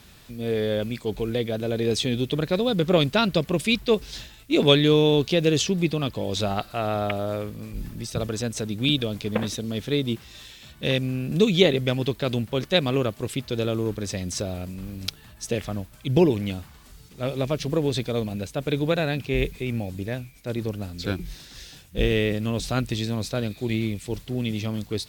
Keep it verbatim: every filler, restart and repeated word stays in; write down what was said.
eh, amico collega dalla redazione di Tutto Mercato Web, però intanto approfitto, io voglio chiedere subito una cosa, uh, vista la presenza di Guido, anche di mister Maifredi. Eh, noi ieri abbiamo toccato un po' il tema, allora approfitto della loro presenza. Stefano, il Bologna, la, la faccio proprio secca la domanda, sta per recuperare anche Immobile, eh? Sta ritornando, sì. eh, nonostante ci siano stati alcuni infortuni, diciamo, in questo